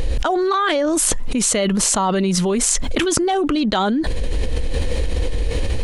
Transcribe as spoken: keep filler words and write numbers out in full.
"Oh, Miles," he said with sob in his voice, "it was nobly done."